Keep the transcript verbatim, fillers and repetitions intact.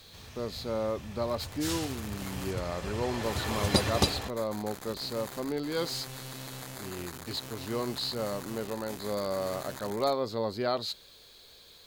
de l'estiu i arriba un dels maldecaps per a moltes famílies i discussions més o menys acalorades a les llars.